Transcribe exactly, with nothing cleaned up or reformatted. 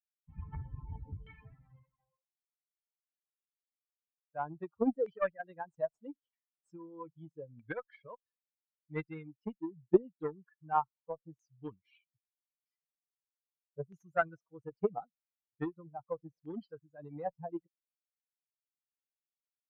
Dann begrüße ich euch alle ganz herzlich zu diesem Workshop mit dem Titel Bildung nach Gottes Wunsch. Das ist sozusagen das große Thema. Bildung nach Gottes Wunsch, das ist eine mehrteilige